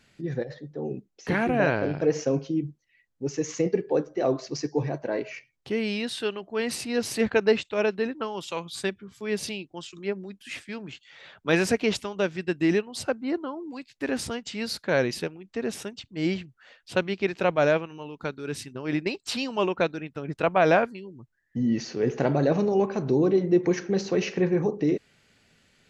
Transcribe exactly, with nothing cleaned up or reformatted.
Diverso, então sempre dá aquela Cara, impressão que você sempre pode ter algo se você correr atrás. que isso? Eu não conhecia acerca da história dele, não. Eu só sempre fui assim, consumia muitos filmes. Mas essa questão da vida dele eu não sabia, não. Muito interessante isso, cara. Isso é muito interessante mesmo. Sabia que ele trabalhava numa locadora assim, não. Ele nem tinha uma locadora, então, ele trabalhava em uma. Isso, ele trabalhava numa locadora e depois começou a escrever roteiro.